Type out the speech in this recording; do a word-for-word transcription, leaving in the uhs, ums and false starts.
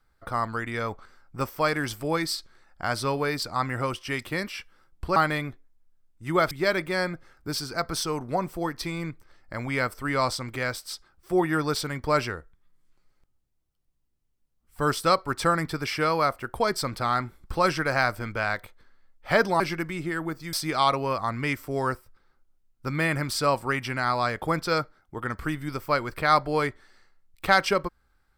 com radio, the fighter's voice. As always, I'm your host, Jake Hinch, planning U F C yet again. This is episode one fourteen, and we have three awesome guests for your listening pleasure. First up, returning to the show after quite some time, pleasure to have him back. Headline, pleasure to be here with you. See Ottawa on May fourth. The man himself, Raging Al Iaquinta. We're going to preview the fight with Cowboy, catch up